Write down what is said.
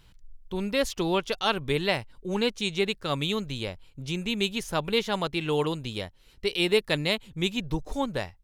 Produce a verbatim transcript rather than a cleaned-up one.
तुं'दे स्टोर च हर बेल्लै उ'नें चीजें दी कमी होंदी ऐ जिं'दी मिगी सभनें शा मती लोड़ होंदी ऐ ते एह्दे कन्नै मिगी दुख होंदा ऐ।